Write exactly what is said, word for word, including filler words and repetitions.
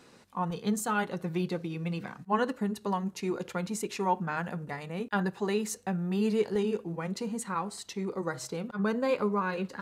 on the inside of the V W minivan. One of the prints belonged to a twenty-six-year-old man, Umgeni, and the police immediately went to his house to arrest him. And when they arrived